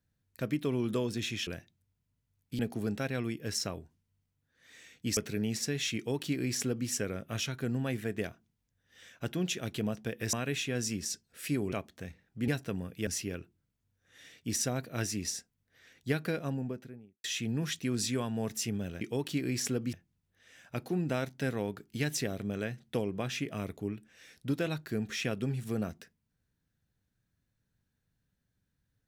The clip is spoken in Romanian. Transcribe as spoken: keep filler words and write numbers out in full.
Capitolul douăzeci și șase. Binecuvântarea lui Esau. I se bătrânise și ochii îi slăbiseră, așa că nu mai vedea. Atunci a chemat pe Esau și a zis: Fiul șapte, bine-iată-mă, i-a el. Isaac a zis: Iacă am îmbătrânit și nu știu ziua morții mele, și ochii îi slăbise. Acum dar te rog, ia-ți armele, tolba și arcul, du-te la câmp și adu-mi vânat.